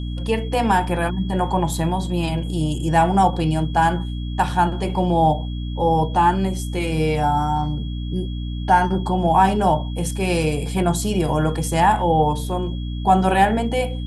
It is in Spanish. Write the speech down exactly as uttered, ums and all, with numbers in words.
cualquier tema que realmente no conocemos bien y, y da una opinión tan tajante como, o tan, este, am, tan como, ay no, es que genocidio o lo que sea, o son, cuando realmente